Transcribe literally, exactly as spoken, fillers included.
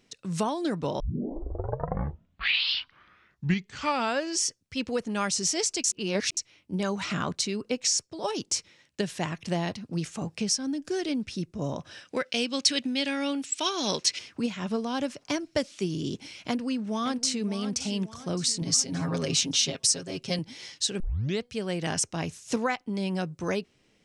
Vulnerable. Because people with narcissistic ears know how to exploit the fact that we focus on the good in people. We're able to admit our own fault. We have a lot of empathy, and we want and we to want maintain to, closeness to, in our relationships so they can sort of manipulate us by threatening a break.